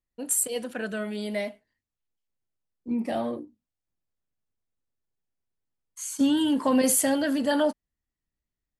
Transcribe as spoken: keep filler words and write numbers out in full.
Muito cedo para dormir, né? Então, sim, começando a vida noturna.